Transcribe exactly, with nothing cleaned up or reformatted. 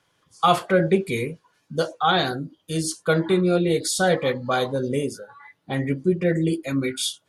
After decay, the ion is continually excited by the laser and repeatedly emits